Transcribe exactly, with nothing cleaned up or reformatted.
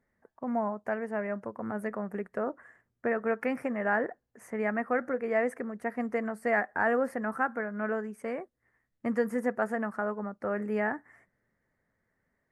como tal vez había un poco más de conflicto, pero creo que en general sería mejor porque ya ves que mucha gente, no sé, a- algo se enoja, pero no lo dice, entonces se pasa enojado como todo el día.